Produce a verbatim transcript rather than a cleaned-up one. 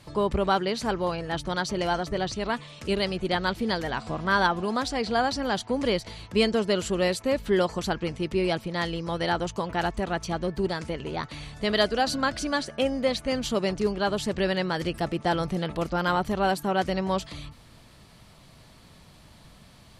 Poco probable, salvo en las zonas elevadas de la sierra, y remitirán al final de la jornada. Brumas aisladas en las cumbres, vientos del suroeste, flojos al principio y al final y moderados con carácter rachado durante el día. Temperaturas máximas en descenso, veintiún grados se prevén en Madrid capital, once en el puerto de Navacerrada. Hasta ahora tenemos